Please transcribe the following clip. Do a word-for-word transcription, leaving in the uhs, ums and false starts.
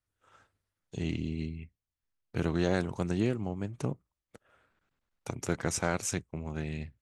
Y, pero ya el- cuando llegue el momento, tanto de casarse como de,